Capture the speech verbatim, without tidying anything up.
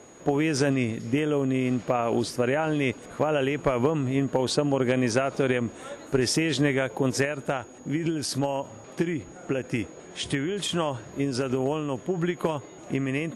povezani, delovni in pa ustvarjalni. Hvala lepa vam in pa vsem organizatorjem presežnega koncerta. Videli smo tri plati. Številčno in zadovoljno publiko, eminentne